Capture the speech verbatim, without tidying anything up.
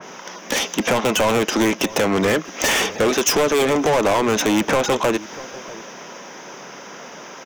이평선 정확하게 두 개 있기 때문에 여기서 추가적인 횡보가 나오면서 이평선까지